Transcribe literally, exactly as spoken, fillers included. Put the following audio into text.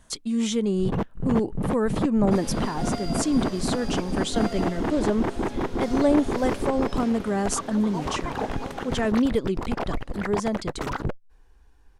Eugenie, who for a few moments past had seemed to be searching for something in her bosom, at length let fall upon the grass a miniature, which I immediately picked up and presented to her.